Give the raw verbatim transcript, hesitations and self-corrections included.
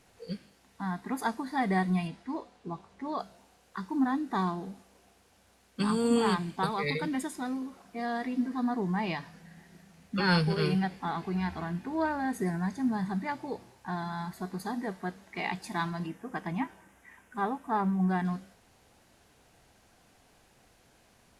Uh, terus aku sadarnya itu waktu aku merantau. Nah, aku Hmm, merantau, oke. aku kan biasa selalu ya rindu sama rumah ya. Nah, aku Mhm. ingat uh, aku ingat orang tua lah segala macam lah sampai aku uh, suatu saat dapat kayak ceramah gitu katanya kalau kamu nggak nut